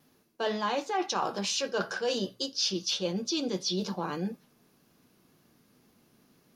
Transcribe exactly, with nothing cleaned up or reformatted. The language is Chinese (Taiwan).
本来在找的是个可以一起前进的集团。